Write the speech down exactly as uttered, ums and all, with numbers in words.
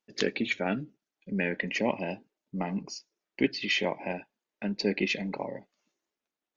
The Turkish Van, American Shorthair, Manx, British Shorthair and Turkish Angora.